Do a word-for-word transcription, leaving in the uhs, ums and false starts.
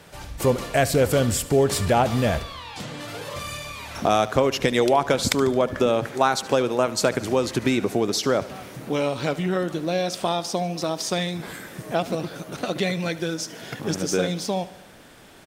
From S F M Sports dot net. Uh, Coach, can you walk us through what the last play with eleven seconds was to be before the strip? Well, have you heard the last five songs I've sang after a game like this? It's the same song.